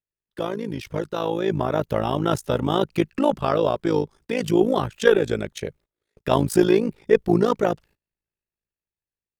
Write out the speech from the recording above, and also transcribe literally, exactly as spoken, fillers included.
ભૂતકાળની નિષ્ફળતાઓએ મારા તણાવના સ્તરમાં કેટલો ફાળો આપ્યો તે જોવું આશ્ચર્યજનક છે. કાઉન્સેલિંગ એ પુનઃપ્રાપ્તિ